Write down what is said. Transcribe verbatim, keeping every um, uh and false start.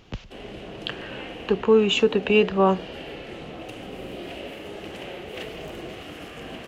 тупой и еще тупее два